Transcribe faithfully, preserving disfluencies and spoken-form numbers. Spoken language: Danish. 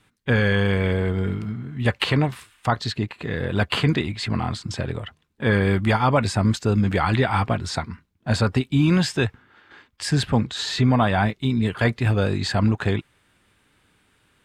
Øh, jeg kender faktisk ikke, eller kendte ikke Simon Andersen særlig godt. Øh, vi har arbejdet samme sted, men vi har aldrig arbejdet sammen. Altså det eneste tidspunkt, Simon og jeg egentlig rigtig har været i samme lokal,